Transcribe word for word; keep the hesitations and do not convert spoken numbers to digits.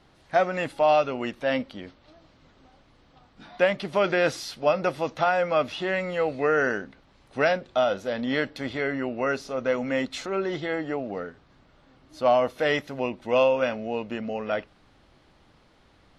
Heavenly Father, we thank you. Thank you for this wonderful time of hearing your word. Grant us an ear to hear your word so that we may truly hear your word. So our faith will grow and will be more like